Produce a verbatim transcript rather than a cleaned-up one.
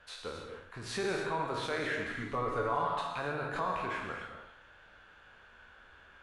Consider conversation to be both an art and an accomplishment.